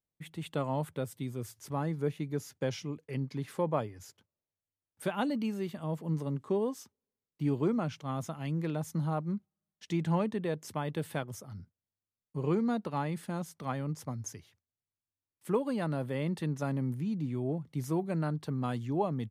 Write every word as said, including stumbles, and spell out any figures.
ich darauf, dass dieses zweiwöchige Special endlich vorbei ist. Für alle, die sich auf unseren Kurs, die Römerstraße, eingelassen haben, steht heute der zweite Vers an. Römer drei, Vers dreiundzwanzig. Florian erwähnt in seinem Video die sogenannte Major-Methode.